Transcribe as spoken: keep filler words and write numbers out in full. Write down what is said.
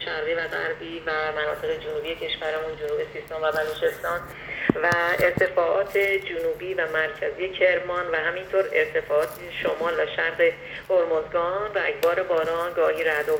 شرقی و غربی و مناطق جنوبی کشورمون، جنوب سیستان و بلوچستان و ارتفاعات جنوبی و مرکزی کرمان و همینطور ارتفاعات شمال و شرق هرمزگان و اکبار باران، گاهی رعد و